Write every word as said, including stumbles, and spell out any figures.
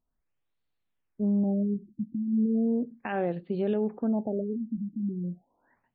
No, no, a ver, si yo le busco una palabra,